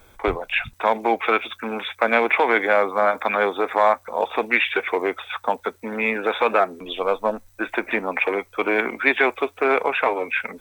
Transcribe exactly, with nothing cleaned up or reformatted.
pływać. To był przede wszystkim wspaniały człowiek. Ja znałem pana Józefa osobiście, człowiek z konkretnymi zasadami, z żelazną dyscypliną, człowiek, który wiedział, co chce osiągnąć.